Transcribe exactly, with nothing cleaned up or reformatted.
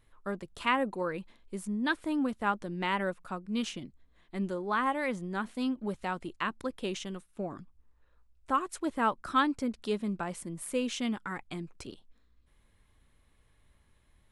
or the category, is nothing without the matter of cognition, and the latter is nothing without the application of form. Thoughts without content given by sensation are empty.